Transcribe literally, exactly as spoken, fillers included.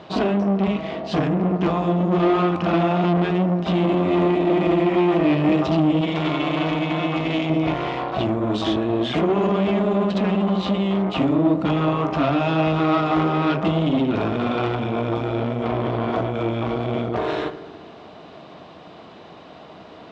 神的神都和他们接近，就是所有真心求告他的人。